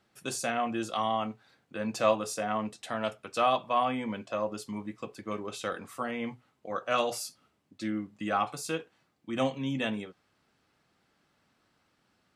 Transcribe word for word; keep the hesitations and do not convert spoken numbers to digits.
if the sound is on, then tell the sound to turn up its volume and tell this movie clip to go to a certain frame, or else do the opposite. We don't need any of